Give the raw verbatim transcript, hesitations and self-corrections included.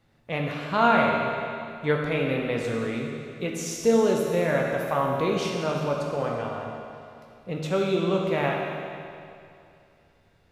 and hide your pain and misery, it still is there at the foundation of what's going on until you look at